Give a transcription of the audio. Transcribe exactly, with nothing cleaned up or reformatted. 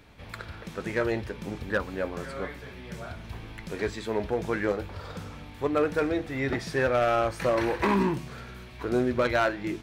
Praticamente andiamo andiamo let's go, perché si sono un po' un coglione. Fondamentalmente ieri sera stavamo prendendo i bagagli